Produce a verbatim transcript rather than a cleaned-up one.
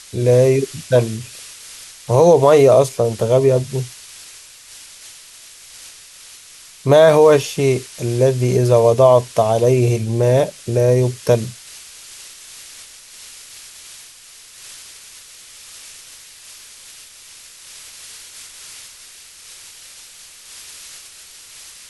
لا يقتل. هو مية اصلا، انت غبي يا ابني. ما هو الشيء الذي اذا وضعت عليه الماء لا يبتل؟